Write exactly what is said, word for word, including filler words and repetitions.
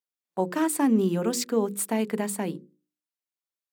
お母さんによろしくお伝えください。